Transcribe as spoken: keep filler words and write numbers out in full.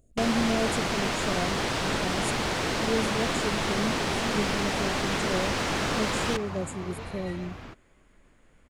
Then he narrated from a chair, as he was watching him through the window door, made sure that he was praying.